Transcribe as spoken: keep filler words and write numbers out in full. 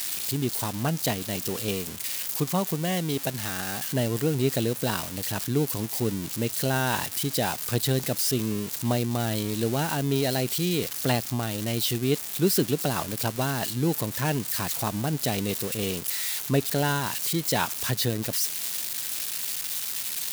ที่มีความมั่นใจในตัวเองคุณพ่อคุณแม่มีปัญหาในเรื่องนี้กันหรือเปล่านะครับลูกของคุณไม่กล้าที่จะเผชิญกับสิ่งใหม่ๆหรือว่ามีอะไรที่แปลกใหม่ในชีวิตรู้สึกหรือเปล่านะครับว่าลูกของท่านขาดความมั่นใจในตัวเองไม่กล้าที่จะเผชิญกับ